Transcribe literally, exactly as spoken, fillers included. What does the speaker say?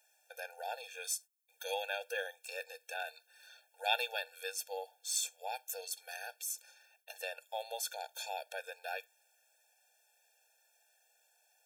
And then Ronnie just going out there and getting it done. Ronnie went invisible, swapped those maps, and then almost got caught by the night.